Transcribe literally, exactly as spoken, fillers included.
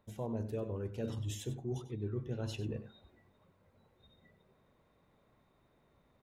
formateur dans le cadre du secours et de l'opérationnel.